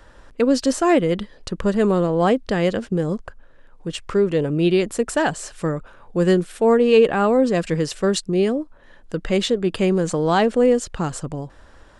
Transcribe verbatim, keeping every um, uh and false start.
It was decided to put him on a light diet of milk, which proved an immediate success, for within forty-eight hours after his first meal, the patient became as lively as possible.